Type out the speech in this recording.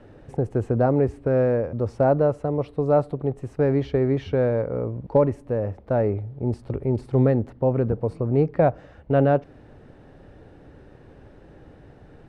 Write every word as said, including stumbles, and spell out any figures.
šesnaeste sedamnaeste do sada, samo što zastupnici sve više i više koriste taj instru, instrument povrede Poslovnika na način